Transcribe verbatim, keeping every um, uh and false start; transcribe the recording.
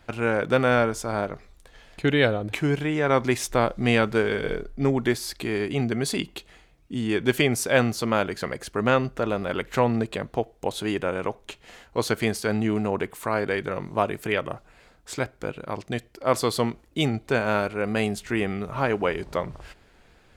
Den är så här kurerad. kurerad lista med nordisk indie-musik. I, det finns en som är liksom experimental, en electronic, en pop och så vidare, rock. Och så finns det en New Nordic Friday där de varje fredag släpper allt nytt. Alltså som inte är mainstream highway utan